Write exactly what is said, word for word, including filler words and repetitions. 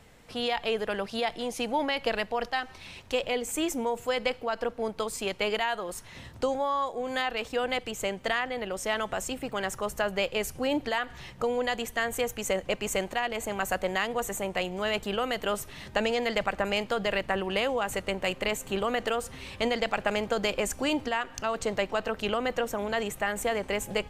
e Hidrología INSIBUME, que reporta que el sismo fue de cuatro punto siete grados. Tuvo una región epicentral en el Océano Pacífico, en las costas de Escuintla, con una distancia epicentrales en Mazatenango a sesenta y nueve kilómetros, también en el departamento de Retaluleu a setenta y tres kilómetros, en el departamento de Escuintla a ochenta y cuatro kilómetros, a una distancia de, tres, de